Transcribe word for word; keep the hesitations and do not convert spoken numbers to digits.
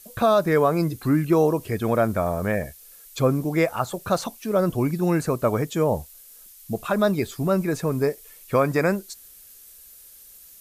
아소카 대왕이 이제 불교로 개종을 한 다음에 전국에 아소카 석주라는 돌기둥을 세웠다고 했죠. 뭐 팔만 개, 수만 개를 세웠는데 현재는